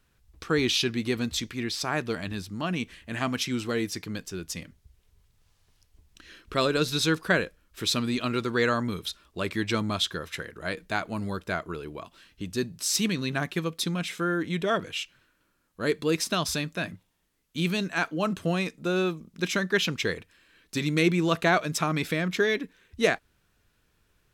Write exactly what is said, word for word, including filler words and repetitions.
praise should be given to Peter Seidler and his money and how much he was ready to commit to the team. Preller does deserve credit for some of the under-the-radar moves, like your Joe Musgrove trade, right? That one worked out really well. He did seemingly not give up too much for Yu Darvish, right? Blake Snell, same thing. Even at one point, the, the Trent Grisham trade. Did he maybe luck out in Tommy Pham trade? Yeah.